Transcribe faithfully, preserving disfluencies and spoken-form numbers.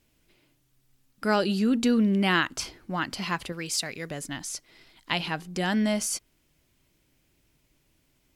Girl, you do not want to have to restart your business. I have done this